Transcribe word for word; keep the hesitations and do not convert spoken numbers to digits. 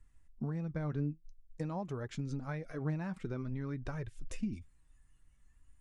ran about in, in all directions, and I, I ran after them and nearly died of fatigue.